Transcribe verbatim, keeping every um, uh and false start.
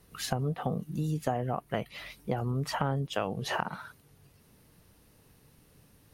嬸同姨仔落嚟飲餐早茶